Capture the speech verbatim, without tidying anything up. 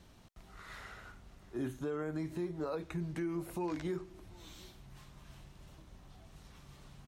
Is there anything I can do for you?